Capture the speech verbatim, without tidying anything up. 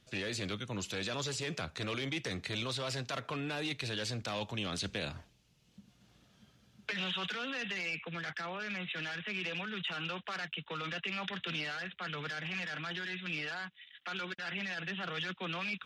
Sigue diciendo que con ustedes ya no se sienta, que no lo inviten, que él no se va a sentar con nadie que se haya sentado con Iván Cepeda. Pues nosotros, desde, como le acabo de mencionar, seguiremos luchando para que Colombia tenga oportunidades para lograr generar mayores unidades, para lograr generar desarrollo económico.